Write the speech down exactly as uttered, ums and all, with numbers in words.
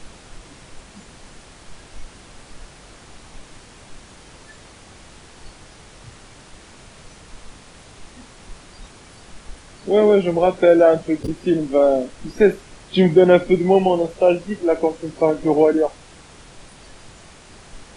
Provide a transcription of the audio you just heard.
Ouais, ouais, je me rappelle un truc du film. Euh, tu sais, tu me donnes un peu de moment nostalgique là quand tu me parles du Roi Lion.